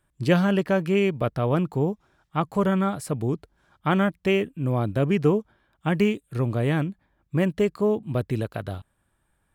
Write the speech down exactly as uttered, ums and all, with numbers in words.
ᱡᱟᱦᱟᱸ ᱞᱮᱠᱟᱜᱮ, ᱵᱟᱛᱟᱣᱟᱱ ᱠᱚ ᱟᱠᱷᱚᱨᱟᱱᱟᱜ ᱥᱟᱹᱵᱩᱫᱽ ᱟᱱᱟᱴ ᱛᱮ ᱱᱚᱣᱟ ᱫᱟᱹᱵᱤ ᱫᱚ ᱟᱹᱰᱤ ᱨᱚᱝᱭᱟᱱ ᱢᱮᱱᱛᱮ ᱠᱚ ᱵᱟᱹᱛᱤᱞ ᱟᱠᱟᱫᱟ ᱾